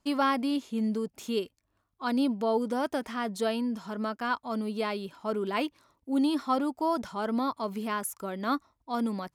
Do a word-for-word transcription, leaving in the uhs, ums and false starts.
रूढिवादी हिन्दु थिए अनि बौद्ध तथा जैन धर्मका अनुयायीहरूलाई उनीहरूको धर्म अभ्यास गर्न अनुमति